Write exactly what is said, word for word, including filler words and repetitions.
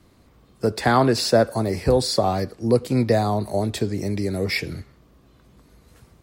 The town is set on a hillside looking down onto the Indian Ocean.